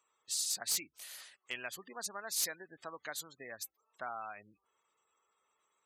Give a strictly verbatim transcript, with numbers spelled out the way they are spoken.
así. En las últimas semanas se han detectado casos de hasta en